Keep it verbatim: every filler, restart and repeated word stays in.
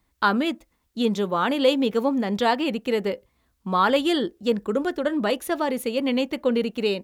அமித், இன்று வானிலை மிகவும் நன்றாக இருக்கிறது. மாலையில் என் குடும்பத்துடன் பைக் சவாரி செய்ய நினைத்துக் கொண்டிருக்கிறேன்.